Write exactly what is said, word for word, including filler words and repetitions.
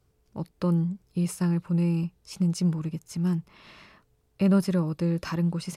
어떤 일상을 보내시는진 모르겠지만 에너지를 얻을 다른 곳이